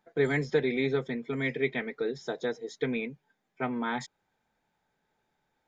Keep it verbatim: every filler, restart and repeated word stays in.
It prevents the release of inflammatory chemicals such as histamine from mast cells.